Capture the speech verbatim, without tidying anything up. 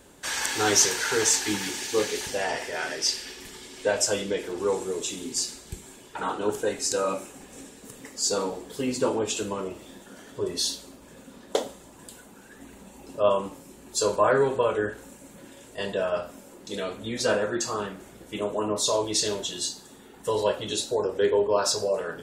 Nice and crispy. Look at that, guys. That's how you make a real grilled cheese. Not no fake stuff. So please don't waste your money. Please. Um, so buy real butter and uh, you know, use that every time if you don't want no soggy sandwiches. Feels like you just poured a big old glass of water